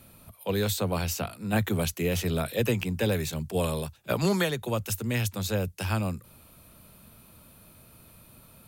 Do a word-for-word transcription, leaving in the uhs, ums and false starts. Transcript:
oli jossain vaiheessa näkyvästi esillä, etenkin television puolella. Mun mielikuva tästä miehestä on se, että hän on